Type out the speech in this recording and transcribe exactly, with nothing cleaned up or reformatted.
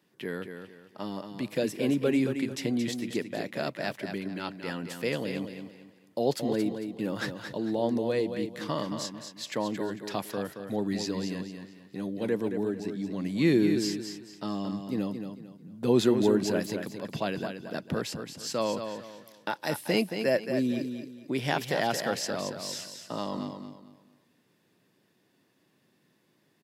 uh, because anybody who continues to get back up after being knocked down and failing ultimately, you know, along the way becomes stronger, tougher, more resilient, you know, whatever words that you want to use, um, you know, those are words that I think apply to that, that person. So I think that we we have to ask ourselves, um,